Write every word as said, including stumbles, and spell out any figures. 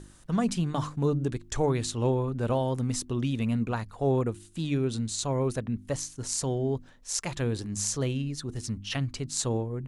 The mighty Mahmud, the victorious lord, that all the misbelieving and black horde of fears and sorrows that infest the soul scatters and slays with his enchanted sword.